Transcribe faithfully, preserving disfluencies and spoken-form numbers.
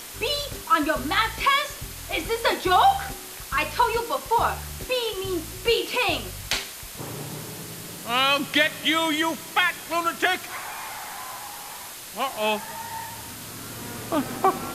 B on your math test? Is this a joke? I told you before, B means beating. I'll get you, you fat lunatic! Uh-oh.